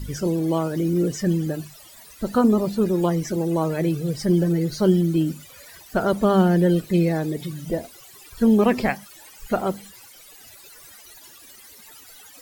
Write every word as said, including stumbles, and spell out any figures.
صلى الله عليه وسلم، فقام رسول الله صلى الله عليه وسلم يصلي فأطال القيام جدا، ثم ركع